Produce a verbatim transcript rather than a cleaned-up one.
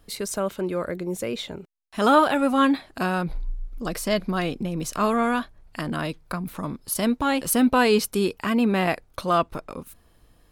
yourself and your organization. Hello, everyone. Uh, like said, my name is Aurora, and I come from Senpai. Senpai is the anime club of